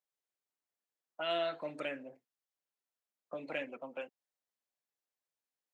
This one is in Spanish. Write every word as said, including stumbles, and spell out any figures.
Ah, comprendo, comprendo, comprendo.